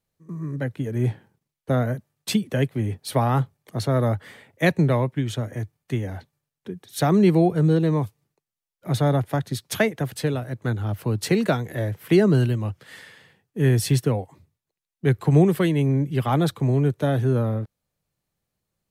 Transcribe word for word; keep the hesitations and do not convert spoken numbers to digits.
hvad giver det? Der er ti, der ikke vil svare, og så er der atten, der oplyser, at det er det samme niveau af medlemmer, og så er der faktisk tre, der fortæller, at man har fået tilgang af flere medlemmer øh, sidste år. Ved Kommuneforeningen i Randers Kommune, der hedder